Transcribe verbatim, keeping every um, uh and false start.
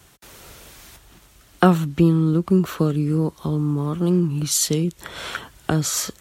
"I've been looking for you all morning," he said, as